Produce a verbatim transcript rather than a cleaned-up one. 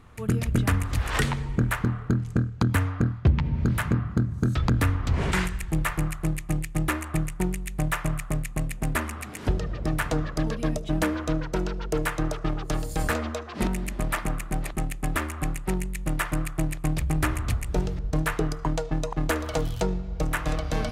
Audio Jungle.